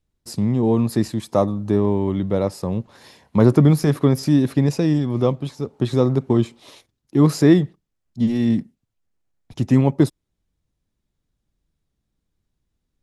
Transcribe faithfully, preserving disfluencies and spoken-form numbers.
sim, ou não sei se o estado deu liberação, mas eu também não sei, ficou nesse, eu fiquei nesse aí, vou dar uma pesquisa- pesquisada depois. Eu sei que, que tem uma pessoa